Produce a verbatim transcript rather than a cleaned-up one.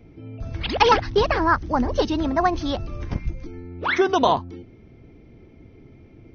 哎呀，别打了，我能解决你们的问题。真的吗？